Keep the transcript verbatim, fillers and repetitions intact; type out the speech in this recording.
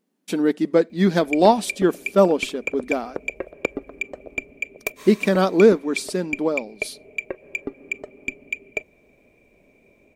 Ricky, but you have lost your fellowship with God. He cannot live where sin dwells.